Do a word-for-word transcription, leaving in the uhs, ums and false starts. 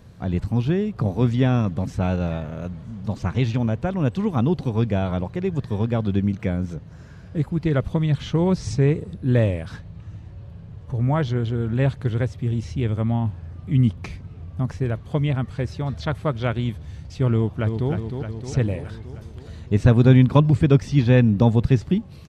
à l'étranger, quand on revient dans sa, dans sa région natale, on a toujours un autre regard. Alors quel est votre regard de deux mille quinze ? Écoutez, la première chose, c'est l'air. Pour moi, je, je, l'air que je respire ici est vraiment unique. Donc c'est la première impression, chaque fois que j'arrive sur le haut plateau, c'est l'air. Et ça vous donne une grande bouffée d'oxygène dans votre esprit ?